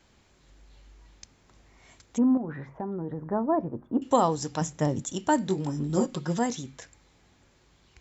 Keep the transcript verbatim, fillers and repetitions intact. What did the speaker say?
Ты можешь со мной разговаривать и паузу поставить, и подумай, мной поговорит.